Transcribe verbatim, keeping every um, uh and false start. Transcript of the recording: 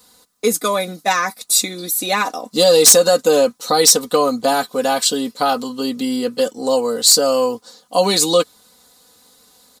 is going back to Seattle. Yeah, they said that the price of going back would actually probably be a bit lower. So always look